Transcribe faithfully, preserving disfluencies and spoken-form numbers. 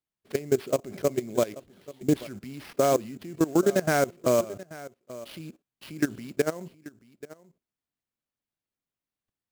famous up-and-coming, like, Mister Beast-style YouTuber. We're going to have uh, cheat, Cheater Beatdown.